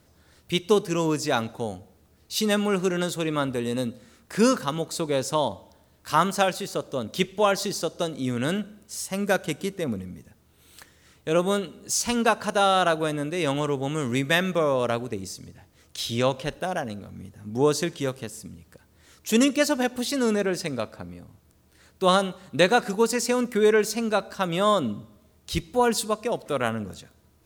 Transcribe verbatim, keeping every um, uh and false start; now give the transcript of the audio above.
빛도 들어오지 않고 시냇물 흐르는 소리만 들리는 그 감옥 속에서 감사할 수 있었던, 기뻐할 수 있었던 이유는 생각했기 때문입니다. 여러분, 생각하다라고 했는데 영어로 보면 remember라고 되어 있습니다. 기억했다라는 겁니다. 무엇을 기억했습니까? 주님께서 베푸신 은혜를 생각하며 또한 내가 그곳에 세운 교회를 생각하면 기뻐할 수밖에 없더라는 거죠.